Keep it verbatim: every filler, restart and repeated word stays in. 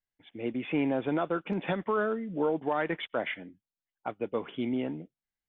This may be seen as another contemporary worldwide expression of the Bohemian